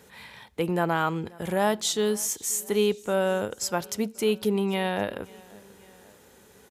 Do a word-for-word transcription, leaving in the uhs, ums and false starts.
Denk dan aan ruitjes, strepen, zwart-wit tekeningen.